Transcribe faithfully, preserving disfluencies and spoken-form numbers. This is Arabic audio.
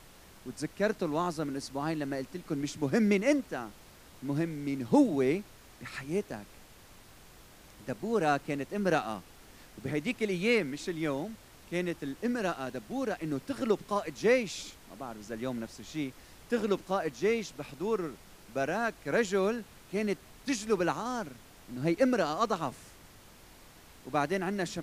وتذكرتوا الوعظة من أسبوعين لما قلت لكم مش مهم مين أنت، مهم مين هو بحياتك. دبورة كانت امرأة، وبهديك الأيام مش اليوم كانت الامرأة دبورة إنه تغلب قائد جيش، ما بعرف إذا اليوم نفس الشيء، تغلب قائد جيش بحضور باراك رجل، كانت تجلب العار إنه هي امرأة أضعف. وبعدين عندنا